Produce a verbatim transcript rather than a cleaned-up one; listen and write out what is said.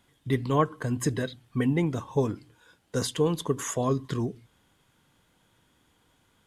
did not consider mending the hole, the stones could fall through.